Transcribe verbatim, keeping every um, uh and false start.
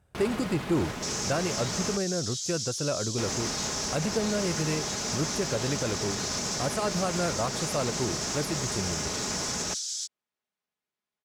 తెంకుతిట్టు దాని అద్భుతమైన నృత్య దశల అడుగులకు, అధికంగా ఎగిరే నృత్య కదలికలకు, అసాధారణ రాక్షసాలకు ప్రసిద్ధి చెందింది.